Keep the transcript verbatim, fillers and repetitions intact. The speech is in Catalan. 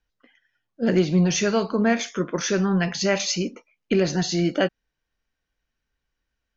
La disminució del comerç proporciona un exèrcit i les necessitats